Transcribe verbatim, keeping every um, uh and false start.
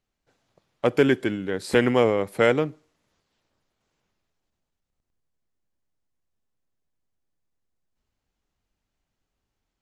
قتلت السينما فعلا.